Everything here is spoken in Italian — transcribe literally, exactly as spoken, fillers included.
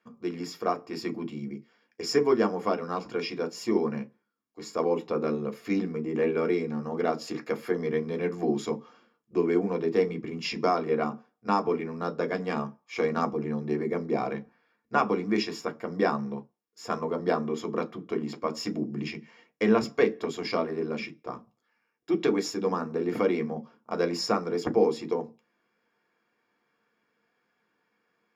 degli sfratti esecutivi. E se vogliamo fare un'altra citazione, questa volta dal film di Lello Arena, No grazie il caffè mi rende nervoso, dove uno dei temi principali era Napoli non ha da cagnà, cioè Napoli non deve cambiare. Napoli invece sta cambiando, stanno cambiando soprattutto gli spazi pubblici e l'aspetto sociale della città. Tutte queste domande le faremo ad Alessandra Esposito,